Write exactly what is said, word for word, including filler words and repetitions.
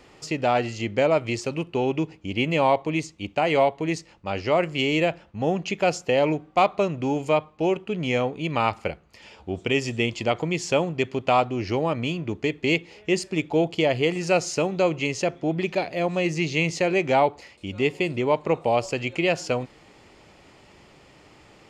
cidades de Bela Vista do Toldo, Irineópolis, Itaiópolis, Major Vieira, Monte Castelo, Papanduva, Porto União e Mafra. O presidente da comissão, deputado João Amin, do P P, explicou que a realização da audiência pública é uma exigência legal e defendeu a proposta de criação